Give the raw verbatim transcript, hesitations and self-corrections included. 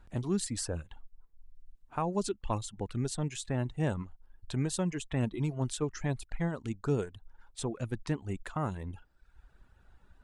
And Lucy said, "How was it possible to misunderstand him, to misunderstand anyone so transparently good, so evidently kind?"